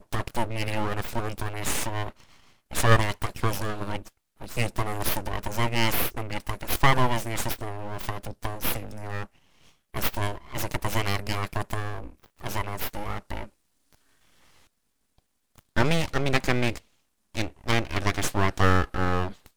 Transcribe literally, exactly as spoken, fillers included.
több-több millió forinton is feljöttek hozzá, hogy, hogy hirtelen összedőlt az egész, nem bírták ezt feldolgozni, és aztán jól fel tudta szívni a, ezt a, ezeket az energiákat az em es dé á pé. Ami, ami nekem még nagyon érdekes volt a, a